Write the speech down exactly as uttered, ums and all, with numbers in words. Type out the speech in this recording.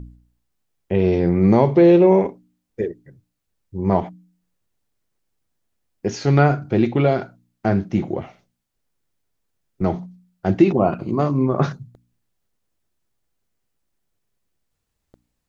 Eh, no, pero eh, no. Es una película antigua. No. Antigua. No, no.